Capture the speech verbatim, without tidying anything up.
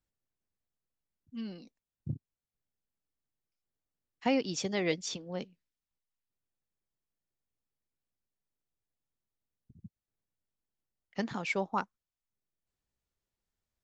嗯，还有以前的人情味。很好说话。